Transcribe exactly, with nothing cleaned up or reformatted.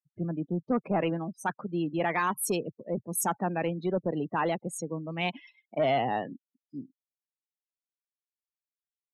prima di tutto che arrivino un sacco di, di ragazzi e, e possiate andare in giro per l'Italia, che secondo me eh,